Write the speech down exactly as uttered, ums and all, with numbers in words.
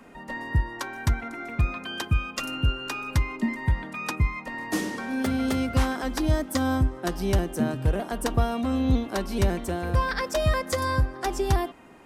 Ajiyata, ajiyata, kar a taɓa min ajiyata. Ga ajiyata, ajiyata.